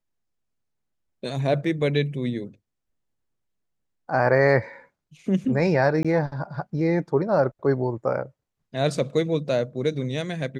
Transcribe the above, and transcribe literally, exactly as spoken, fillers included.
Happy birthday to you. अरे नहीं यार, ये ये थोड़ी ना हर कोई बोलता है। यार सबको ही बोलता है, पूरे दुनिया में हैप्पी